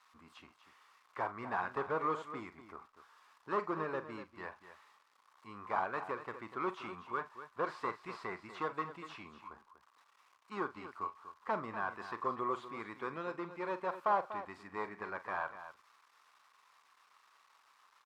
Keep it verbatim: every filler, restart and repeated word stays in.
Dici, camminate per lo Spirito. Leggo nella Bibbia, in Galati al capitolo cinque, versetti sedici a venticinque. Io dico, camminate secondo lo Spirito e non adempirete affatto i desideri della carne.